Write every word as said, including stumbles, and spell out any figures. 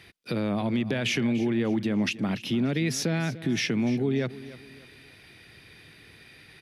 Ami belső Mongólia ugye most már Kína része, külső Mongólia